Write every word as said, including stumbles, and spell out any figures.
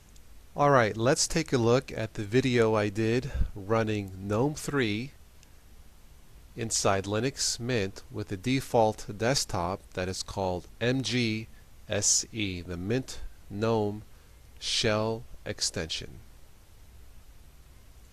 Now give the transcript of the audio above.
Alright, let's take a look at the video I did running GNOME three inside Linux Mint with the default desktop that is called M G S E, the Mint GNOME Shell extension.